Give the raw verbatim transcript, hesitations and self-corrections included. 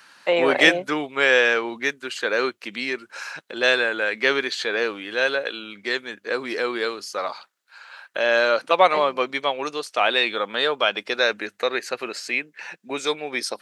ايوه ايه. وجده ما وجده الشرقاوي الكبير. لا لا لا جابر الشرقاوي، لا لا الجامد قوي قوي قوي الصراحه. آه طبعا هو ايوه بيبقى مولود وسط عائله اجراميه، وبعد كده بيضطر يسافر الصين. جوز امه بيسافر